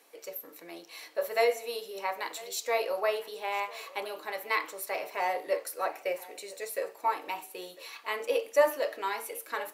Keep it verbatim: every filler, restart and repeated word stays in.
bit different for me. But for those of you who have naturally straight or wavy hair and your kind of natural state of hair looks like this, which is just sort of quite messy, and it does look nice, it's kind of